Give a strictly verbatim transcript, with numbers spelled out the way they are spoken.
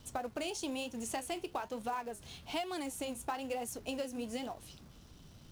para o preenchimento de sessenta e quatro vagas remanescentes para ingresso em dois mil e dezenove.